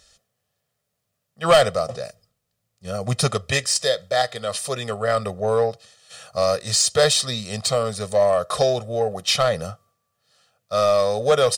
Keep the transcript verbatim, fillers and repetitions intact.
You're right about that. You know, we took a big step back in our footing around the world, uh, especially in terms of our Cold War with China. Uh, what else